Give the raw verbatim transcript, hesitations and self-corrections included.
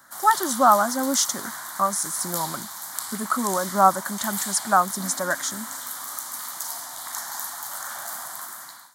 "Quite as well as I wish to," answered Sir Norman, with a cool and rather contemptuous glance in his direction.